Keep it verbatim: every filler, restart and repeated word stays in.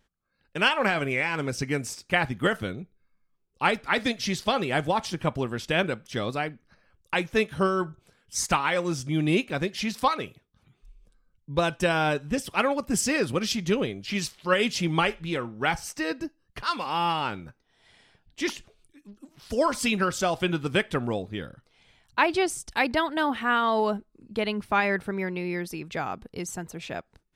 And I don't have any animus against Kathy Griffin. I, I think she's funny. I've watched a couple of her stand-up shows. I I think her style is unique. I think she's funny. But uh, this, I don't know what this is. What is she doing? She's afraid she might be arrested? Come on. Just forcing herself into the victim role here. I just, I don't know how getting fired from your New Year's Eve job is censorship.